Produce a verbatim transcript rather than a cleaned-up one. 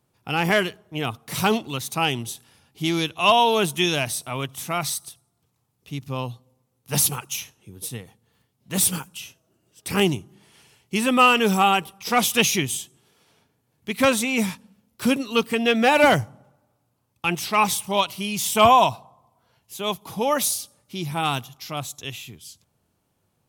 And I heard it, you know, countless times. He would always do this. I would trust people this much, he would say. This much. It's tiny. He's a man who had trust issues because he couldn't look in the mirror and trust what he saw. So, of course, he had trust issues.